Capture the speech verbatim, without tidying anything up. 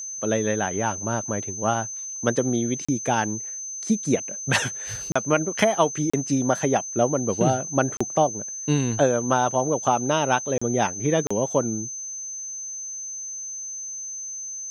อะไรหลายๆอย่างมากหมายถึงว่ามันจะมีวิธีการขี้เกียจแบบแบบมันแค่เอา พี เอ็น จี มาขยับแล้วมันแบบว่ามันถูกต้องอ่ะเออมาพร้อมกับความน่ารักอะไรบางอย่างที่ถ้าเกิดว่าคน